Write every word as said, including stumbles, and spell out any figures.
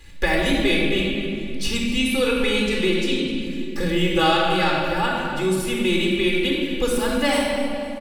पैह्ली पेंटिंग छित्ती सौ रपेंऽ च बेची। खरीददार ने आखेआ जे उस्सी मेरी पेंटिंग पसंद ऐ!